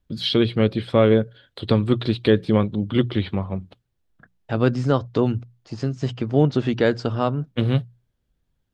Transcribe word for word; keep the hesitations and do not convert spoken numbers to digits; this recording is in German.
Jetzt stelle ich mir halt die Frage, tut dann wirklich Geld jemanden glücklich machen? Aber die sind auch dumm. Die sind es nicht gewohnt, so viel Geld zu haben. Mhm.